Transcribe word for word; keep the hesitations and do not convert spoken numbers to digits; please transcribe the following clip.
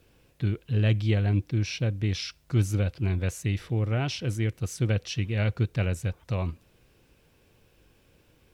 legjelentősebb és közvetlen veszélyforrás, ezért a szövetség elkötelezett a